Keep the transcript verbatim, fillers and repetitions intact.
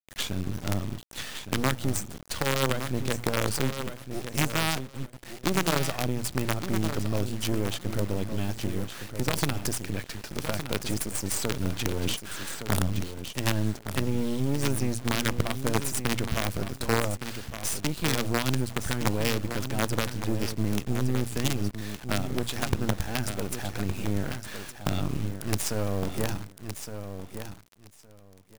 Um, and markings Torah right from the get-go. So he's not, even though his audience may not be the most Jewish compared to like Matthew, he's also not disconnected to the fact that Jesus is certainly Jewish. Um, and and he uses these minor prophets, this major prophet, the Torah, speaking of one who's preparing the way because God's about to do this new thing, uh, which happened in the past, but it's happening here. Um, and so, yeah, and so, yeah, and so, yeah.